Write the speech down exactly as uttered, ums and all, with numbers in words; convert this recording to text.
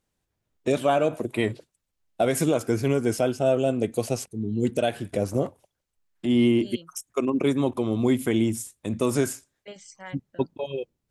Es raro porque a veces las canciones de salsa hablan de cosas como muy trágicas, ¿no? Y, y Sí, con un ritmo como muy feliz. Entonces, un exacto. poco.